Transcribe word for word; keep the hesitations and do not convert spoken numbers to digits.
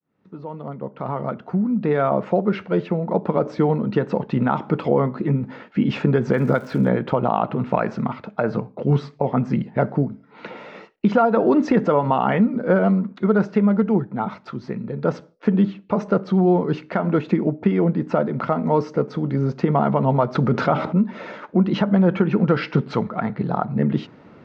Insbesondere an Doktor Harald Kuhn, der Vorbesprechung, Operation und jetzt auch die Nachbetreuung in, wie ich finde, sensationell toller Art und Weise macht. Also Gruß auch an Sie, Herr Kuhn. Ich lade uns jetzt aber mal ein, ähm, über das Thema Geduld nachzusinnen. Denn das, finde ich, passt dazu. Ich kam durch die O P und die Zeit im Krankenhaus dazu, dieses Thema einfach nochmal zu betrachten. Und ich habe mir natürlich Unterstützung eingeladen, nämlich